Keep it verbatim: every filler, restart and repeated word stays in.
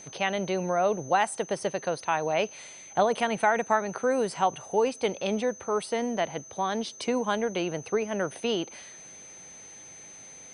Cannon-Doom Road, west of Pacific Coast Highway. L A County Fire Department crews helped hoist an injured person that had plunged two hundred to even three hundred feet.